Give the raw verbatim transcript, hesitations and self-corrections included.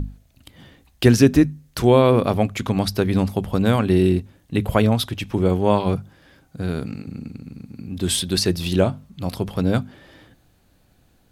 Quelles étaient, toi, avant que tu commences ta vie d'entrepreneur, les, les croyances que tu pouvais avoir euh, de, ce, de cette vie-là, d'entrepreneur ?